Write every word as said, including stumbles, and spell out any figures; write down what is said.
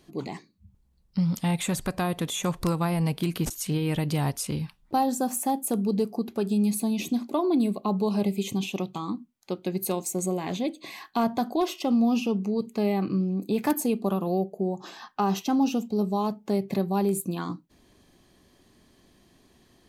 буде. А якщо спитають, от що впливає на кількість цієї радіації? Перш за все, це буде кут падіння сонячних променів або географічна широта. Тобто від цього все залежить. А також ще може бути, яка це є пора року, а ще може впливати тривалість дня.